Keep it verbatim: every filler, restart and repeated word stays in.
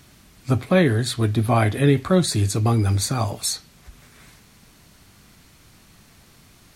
The players would divide any proceeds among themselves.